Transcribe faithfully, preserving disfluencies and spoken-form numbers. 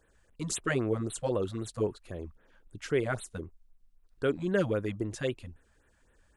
In spring, when the swallows and the storks came, the tree asked them, "Don't you know where they've been taken?"